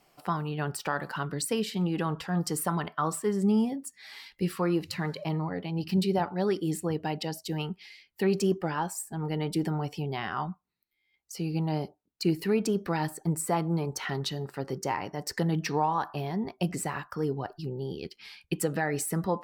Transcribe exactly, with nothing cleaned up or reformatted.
phone. You don't start a conversation. You don't turn to someone else's needs before you've turned inward. And you can do that really easily by just doing three deep breaths. I'm going to do them with you now. So you're going to do three deep breaths and set an intention for the day that's going to draw in exactly what you need. It's a very simple